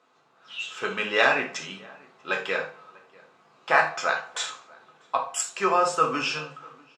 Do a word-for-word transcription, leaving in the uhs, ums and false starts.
Familiarity, like a cataract, obscures the vision